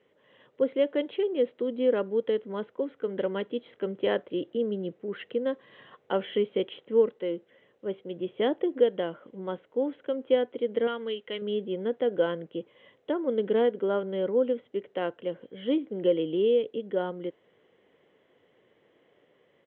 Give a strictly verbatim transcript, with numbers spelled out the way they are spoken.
После окончания студии работает в Московском драматическом театре имени Пушкина, а в шестьдесят четвёртых — восьмидесятых годах в Московском театре драмы и комедии на Таганке. Там он играет главные роли в спектаклях «Жизнь Галилея» и «Гамлет».